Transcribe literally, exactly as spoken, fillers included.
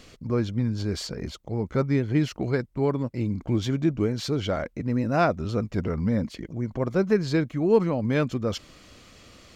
dois mil e dezesseis, colocando em risco o retorno, inclusive de doenças já eliminadas anteriormente. O importante é dizer que houve um aumento das